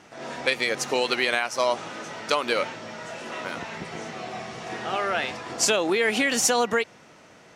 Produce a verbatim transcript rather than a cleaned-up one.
They think it's cool to be an asshole. Don't do it. Yeah. All right. So we are here to celebrate